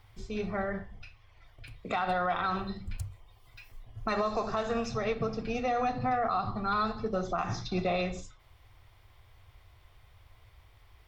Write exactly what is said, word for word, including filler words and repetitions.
see her, to gather around. My local cousins were able to be there with her off and on through those last few days.